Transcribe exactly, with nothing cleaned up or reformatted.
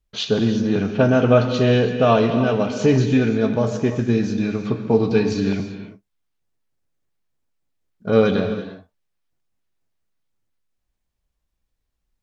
Maçları izliyorum. Fenerbahçe'ye dair ne varsa izliyorum ya. Basketi de izliyorum, futbolu da izliyorum. Öyle.